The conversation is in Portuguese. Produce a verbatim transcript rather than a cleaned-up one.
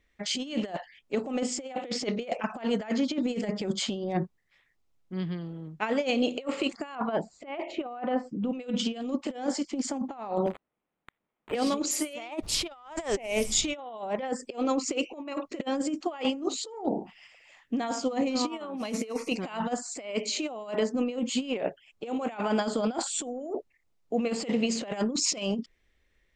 partida, eu comecei a perceber a qualidade de vida que eu tinha. Uhum. Alene, eu ficava sete horas do meu dia no trânsito em São Paulo. Eu não sei... Sete horas? Sete horas. Eu não sei como é o trânsito aí no sul, na sua região, Nossa. Mas eu ficava sete horas no meu dia. Eu morava na Zona Sul, o meu serviço era no centro.